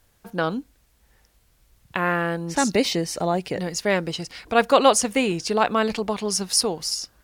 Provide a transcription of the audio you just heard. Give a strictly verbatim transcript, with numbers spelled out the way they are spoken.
none. And it's ambitious. I like it. No, it's very ambitious. But I've got lots of these. Do you like my little bottles of sauce?